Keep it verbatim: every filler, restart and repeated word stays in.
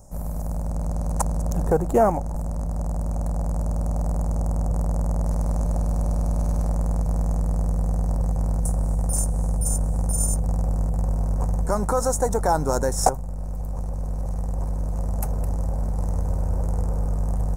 e carichiamo. Con cosa stai giocando adesso?